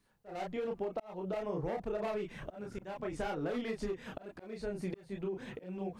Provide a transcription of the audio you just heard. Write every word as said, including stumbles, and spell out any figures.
તલાટીઓનું પોતાના હોદ્દાનો રોફ દબાવી અને સીધા પૈસા લઈ લે છે અને કમિશન સીધે સીધું એમનું